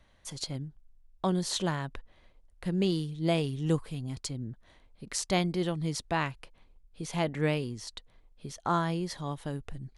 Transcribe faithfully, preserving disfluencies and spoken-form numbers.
at him. On a slab, Camille lay looking at him, extended on his back, his head raised, his eyes half open.